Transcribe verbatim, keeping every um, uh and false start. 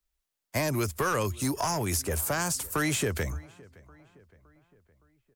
And with Burrow, you always get fast, free shipping.